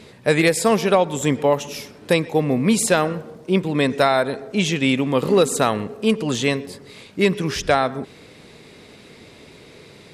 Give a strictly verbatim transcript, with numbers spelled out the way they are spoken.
A Direção-Geral dos Impostos tem como missão implementar e gerir uma relação inteligente entre o Estado